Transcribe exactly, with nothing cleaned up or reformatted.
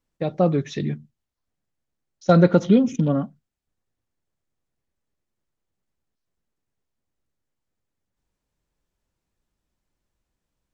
Fiyatlar da yükseliyor. Sen de katılıyor musun bana?